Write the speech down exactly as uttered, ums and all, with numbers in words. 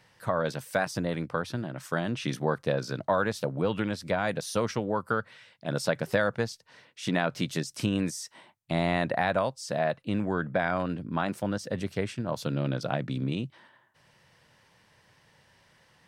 Kara is a fascinating person and a friend. She's worked as an artist, a wilderness guide, a social worker, and a psychotherapist. She now teaches teens and adults at Inward Bound Mindfulness Education, also known as I B M E.